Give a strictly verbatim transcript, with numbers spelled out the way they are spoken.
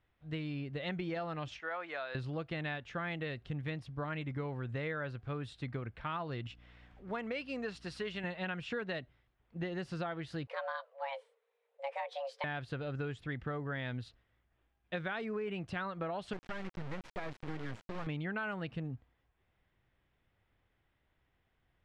the the N B L in Australia is looking at trying to convince Bronny to go over there as opposed to go to college. When making this decision, and I'm sure that th this has obviously come up with the coaching staffs of, of those three programs, evaluating talent, but also trying to convince guys to go to your school. I mean, you're not only can